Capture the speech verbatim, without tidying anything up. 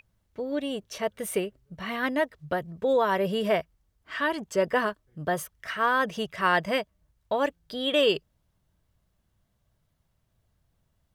पूरी छत से भयानक बदबू आ रही है। हर जगह बस खाद ही खाद है और कीड़े।